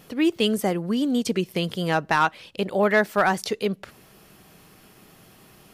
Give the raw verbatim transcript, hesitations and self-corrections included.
three things that we need to be thinking about in order for us to improve